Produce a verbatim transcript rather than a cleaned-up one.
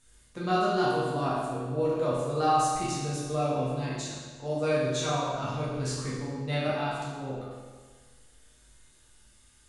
The mother love of life would ward off the last pitiless blow of nature, although the child, a hopeless cripple, never after walk.